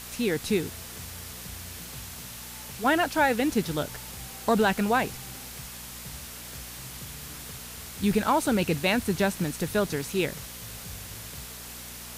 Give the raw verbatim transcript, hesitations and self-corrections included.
Tier two. Why not try a vintage look, or black and white? You can also make advanced adjustments to filters here.